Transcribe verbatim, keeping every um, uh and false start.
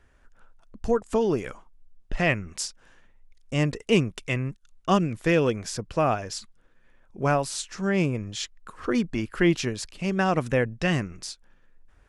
portfolio, pens, and ink in unfailing supplies, while strange, creepy creatures came out of their dens,